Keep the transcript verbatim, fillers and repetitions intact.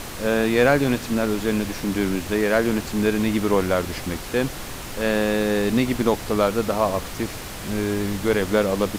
E, yerel yönetimler üzerine düşündüğümüzde yerel yönetimlere ne gibi roller düşmekte, e, ne gibi noktalarda daha aktif e, görevler alabilir